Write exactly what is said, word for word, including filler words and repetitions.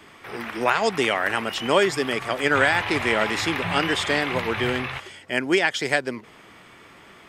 loud they are and how much noise they make, how interactive they are. They seem to understand what we're doing. And we actually had them